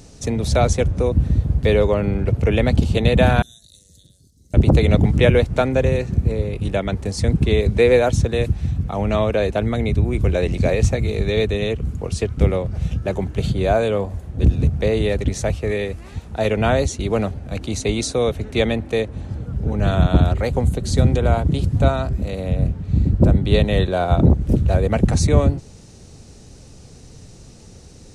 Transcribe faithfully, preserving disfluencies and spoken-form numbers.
siendo usada, ¿cierto? Pero con los problemas que genera la pista que no cumplía los estándares eh, y la mantención que debe dársele a una obra de tal magnitud y con la delicadeza que debe tener, por cierto, lo, la complejidad de lo, del despegue y aterrizaje de aeronaves. Y bueno, aquí se hizo efectivamente una reconfección de la pista, eh, también eh, la, la demarcación.